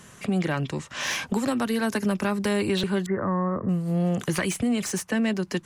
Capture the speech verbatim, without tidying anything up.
migrantów. Główna bariera tak naprawdę, jeżeli chodzi o mm, zaistnienie w systemie, dotyczy